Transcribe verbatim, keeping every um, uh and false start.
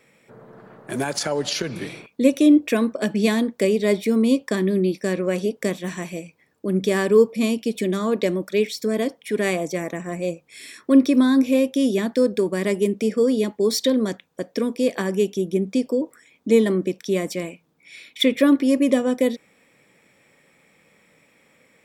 And that's how it should be. लेकिन Trump अभियान कई राज्यों में कानूनी कार्रवाई कर रहा है। उनके आरोप हैं कि चुनाव डेमोक्रेट्स द्वारा चुराया जा रहा है। उनकी मांग है कि या तो दोबारा गिनती हो या पोस्टल मतपत्रों के आगे की गिनती को निलंबित किया जाए। श्री ट्रंप ये भी दावा कर